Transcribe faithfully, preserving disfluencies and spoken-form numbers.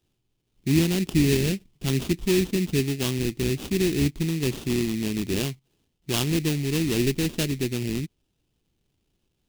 우연한 기회에 당시 포에센 제국왕에게 시를 읊는 것이 인연이 되어 왕의 도움으로 열여덟 살이 되던 해인